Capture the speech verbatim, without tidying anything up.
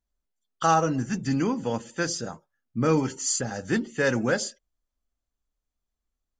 Qqaren d ddnub ɣef tasa, ma ur t-ssaɛden tarwa-s.